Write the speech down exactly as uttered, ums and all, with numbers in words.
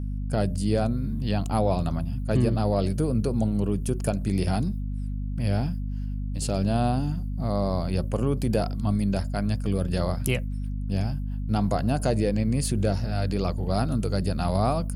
kajian yang awal namanya. Kajian hmm. awal itu untuk mengerucutkan pilihan, ya. Misalnya uh, ya perlu tidak memindahkannya ke luar Jawa. Yeah. Ya. Nampaknya kajian ini sudah uh, dilakukan untuk kajian awal.